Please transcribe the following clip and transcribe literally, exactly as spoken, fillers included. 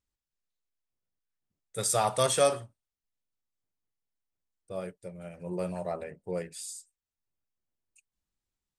تسعتاشر. طيب تمام، الله ينور عليك، كويس.